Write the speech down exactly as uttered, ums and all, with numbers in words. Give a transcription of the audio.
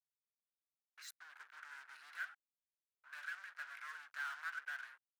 Pistol kopuruei begira, berrehun eta berrogeita hamargarren